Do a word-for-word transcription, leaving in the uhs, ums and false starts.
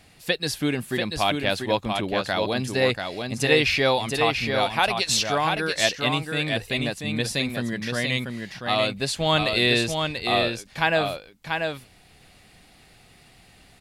Fitness, Food, and Freedom Fitness, Podcast. Freedom Welcome, podcast. To Workout Welcome Wednesday. to Workout Wednesday. In today's show, I'm today's talking show, about how to get stronger at, at anything, the thing that's missing from your training. From your training. Uh, this one uh, is, this one is uh, kind of, uh, kind of.